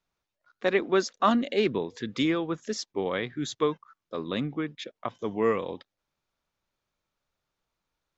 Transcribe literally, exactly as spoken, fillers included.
that it was unable to deal with this boy who spoke the language of the world.